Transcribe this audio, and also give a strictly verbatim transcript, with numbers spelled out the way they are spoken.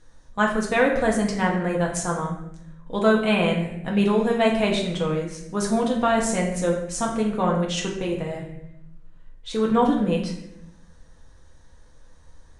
Life was very pleasant in Avonlea that summer, although Anne, amid all her vacation joys, was haunted by a sense of something gone which should be there. She would not admit